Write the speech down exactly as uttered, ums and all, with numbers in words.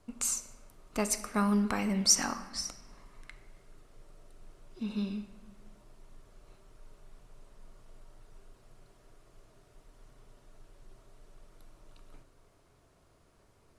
that's grown by themselves. Mm-hmm.